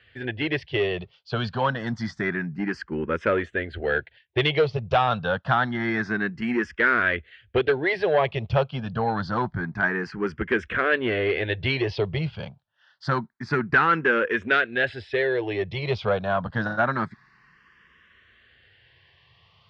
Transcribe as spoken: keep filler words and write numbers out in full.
he's an Adidas kid, so he's going to N C State, an Adidas school. That's how these things work. Then he goes to Donda. Kanye is an Adidas guy. But the reason why Kentucky, the door was open, Titus, was because Kanye and Adidas are beefing. So so Donda is not necessarily Adidas right now, because I don't know if